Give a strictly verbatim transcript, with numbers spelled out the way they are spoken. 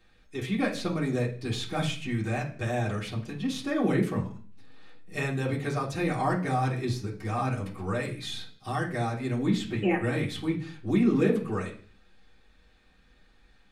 If you got somebody that disgusts you that bad or something, just stay away from them. And uh, because I'll tell you, our God is the God of grace. Our God, you know, we speak yeah. grace. We we live great.